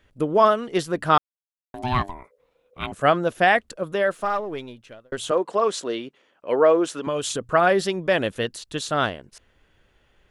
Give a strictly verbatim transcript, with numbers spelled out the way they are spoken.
The one is the cause of the other, and from the fact of their following each other so closely arose the most surprising benefits to science.